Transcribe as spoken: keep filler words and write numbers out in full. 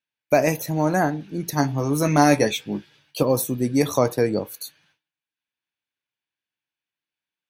و احتمالاً این تنها روز مرگش بود که آسودگی خاطر یافت.